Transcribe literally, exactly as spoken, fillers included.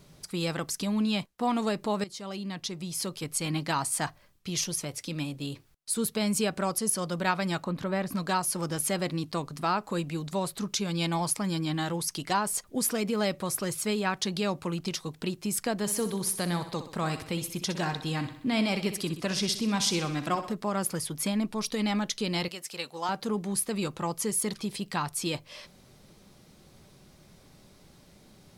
Evropske unije ponovo je povećala inače visoke cene gasa, pišu svetski mediji. Suspenzija procesa odobravanja kontroverznog gasovoda Severni tok dva, koji bi udvostručio njeno oslanjanje na ruski gas, usledila je posle sve jače geopolitičkog pritiska da se odustane od tog projekta, ističe Guardian. Na energetskim tržištima širom Evrope porasle su cene pošto je nemački energetski regulator obustavio proces sertifikacije.